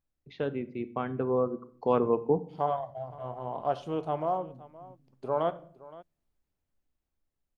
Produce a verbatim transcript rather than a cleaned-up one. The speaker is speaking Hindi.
शिक्षा दी थी पांडव और कौरवों को। हाँ हाँ हाँ हाँ, अश्वत्थामा, द्रोणाचार्य।